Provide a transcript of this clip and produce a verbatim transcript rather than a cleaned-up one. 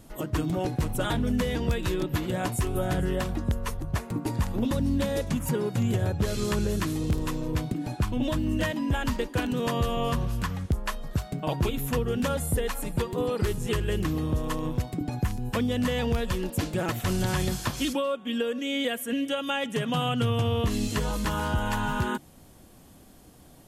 Odomo potanu nenweghị obi ya tụgharịa ụmụnne Peter Obi ya bịarolenu ụmụnne Nnamdi Kanu ọkwa ifuru no setigo orejielenu onye na-enweghị ntị ga-afụ n'anya Igbo biloni ya si ndị ọma ijem ọnụ ndị ọma